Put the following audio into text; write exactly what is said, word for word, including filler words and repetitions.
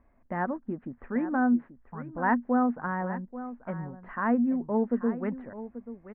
That'll give you three months on Blackwell's Island and will tide you over the winter.